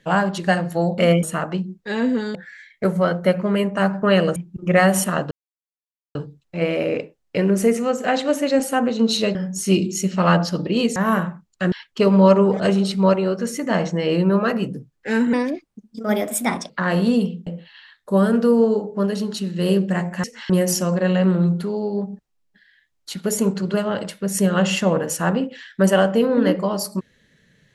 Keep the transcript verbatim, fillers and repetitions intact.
lá, eu digo, ah, eu vou, é, sabe? Aham. Eu vou até comentar com ela. Engraçado. É, eu não sei se você, acho que você já sabe, a gente já se, se falado sobre isso. Ah, que eu moro, a gente mora em outra cidade, né? Eu e meu marido. Aham. Que mora em outra cidade. Aí, quando, quando a gente veio pra cá, minha sogra, ela é muito, tipo assim, tudo ela, tipo assim, ela chora, sabe? Mas ela tem um Uhum. negócio